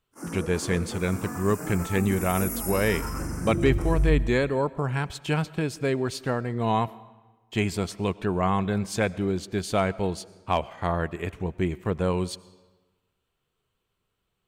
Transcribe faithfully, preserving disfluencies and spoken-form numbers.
After this incident, the group continued on its way. But before they did, or perhaps just as they were starting off, Jesus looked around and said to his disciples, "How hard it will be for those